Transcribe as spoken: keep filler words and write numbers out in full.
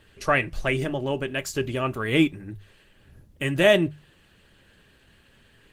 try and play him a little bit next to DeAndre Ayton. And then